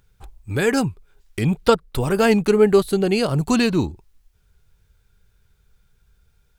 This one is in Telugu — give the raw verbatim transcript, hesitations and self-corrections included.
మేడమ్, ఇంత త్వరగా ఇంక్రిమెంట్ వస్తుందని అనుకోలేదు!